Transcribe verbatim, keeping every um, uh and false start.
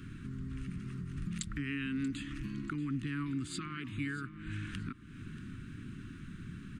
And going down the side here,